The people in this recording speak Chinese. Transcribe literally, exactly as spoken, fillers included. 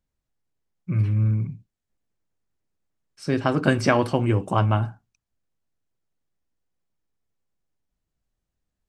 嗯，所以它是跟交通有关吗？